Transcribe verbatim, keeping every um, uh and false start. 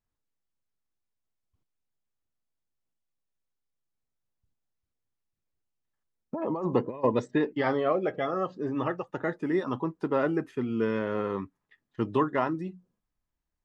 فاهم قصدك، اه بس يعني اقول لك، يعني انا في- النهارده افتكرت ليه انا كنت بقلب في ال- في الدرج عندي.